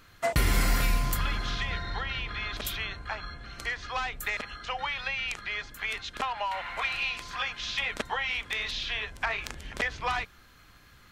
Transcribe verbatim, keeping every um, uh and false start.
Sleep shit, breathe this shit. Ay, it's like that. So we leave this bitch. Come on, we eat, sleep shit, breathe this shit. Ay, it's like